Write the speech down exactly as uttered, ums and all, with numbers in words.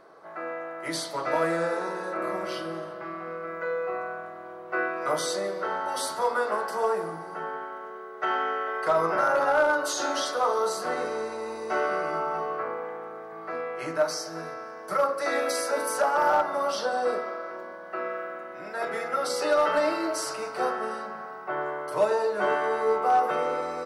Ispod moje kože nosim uspomenu tvoju, kao naranču što zri, i da se protiv srca može, ne bi nosio mlinski kamen tvoje ljubavi.